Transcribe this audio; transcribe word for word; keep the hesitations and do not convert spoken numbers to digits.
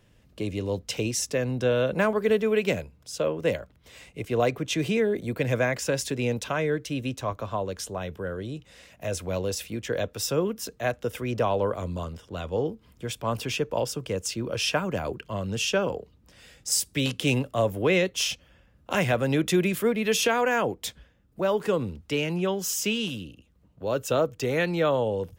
Gave you a little taste, and uh, now we're going to do it again. So there. If you like what you hear, you can have access to the entire T V Talkaholics library, as well as future episodes at the three dollars a month level. Your sponsorship also gets you a shout-out on the show. Speaking of which, I have a new Tutti Frutti to shout out. Welcome, Daniel C. What's up, Daniel?